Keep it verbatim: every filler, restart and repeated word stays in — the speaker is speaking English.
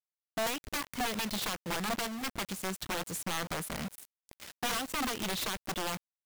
Make that commitment to shop one of your purchases towards a small business. We also invite you to shop the direct